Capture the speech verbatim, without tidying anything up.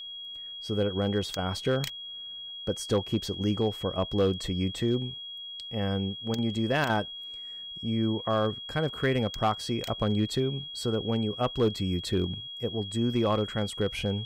so that it renders faster, but still keeps it legal for upload to YouTube. And when you do that, you are kind of creating a proxy up on YouTube so that when you upload to YouTube, it will do the auto transcription